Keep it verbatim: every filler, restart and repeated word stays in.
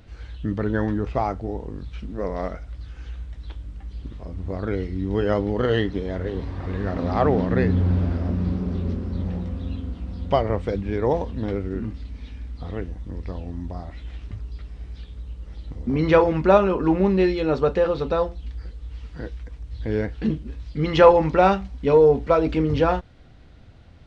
Impressione saco vorrei io vorrei che alle guardare vorrei parla fer giro arre no un bar minja un pla lo monde di las bateros atau eh minja un pla, ja o pla de que minjar